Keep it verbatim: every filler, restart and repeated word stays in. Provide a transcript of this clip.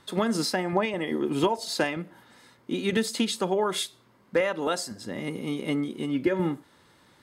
wins the same way and it results the same. You just teach the horse bad lessons, and, and, and you give them